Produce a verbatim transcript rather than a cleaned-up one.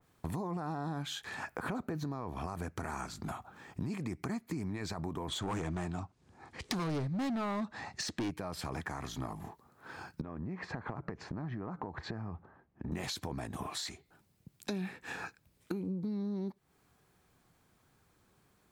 Voláš? Chlapec mal v hlave prázdno. Nikdy predtým nezabudol svoje meno. Tvoje meno? Spýtal sa lekár znovu. No nech sa chlapec snažil ako chcel. Nespomenul si.